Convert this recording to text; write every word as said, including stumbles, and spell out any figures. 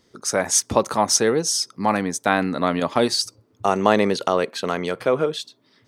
Success podcast series. My name is Dan and I'm your host. And my name is Alex and I'm your co-host.